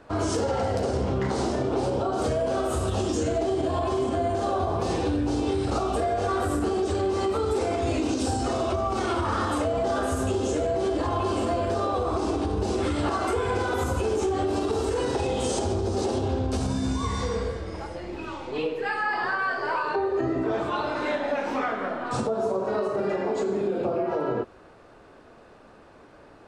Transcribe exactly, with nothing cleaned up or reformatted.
Proszę Państwa, teraz będzie oczywiście parę